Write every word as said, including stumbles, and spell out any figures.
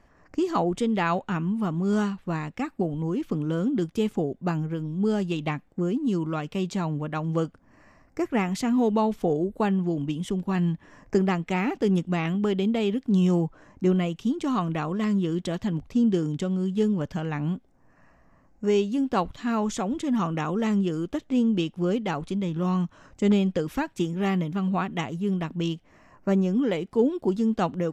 Khí hậu trên đảo ẩm và mưa và các vùng núi phần lớn được che phủ bằng rừng mưa dày đặc với nhiều loại cây trồng và động vật. Các rạn san hô bao phủ quanh vùng biển xung quanh. Từng đàn cá từ Nhật Bản bơi đến đây rất nhiều. Điều này khiến cho hòn đảo Lan Dữ trở thành một thiên đường cho ngư dân và thợ lặn. Vì dân tộc Thao sống trên hòn đảo Lan Dữ tách riêng biệt với đảo chính Đài Loan, cho nên tự phát triển ra nền văn hóa đại dương đặc biệt. Và những lễ cúng của dân tộc đều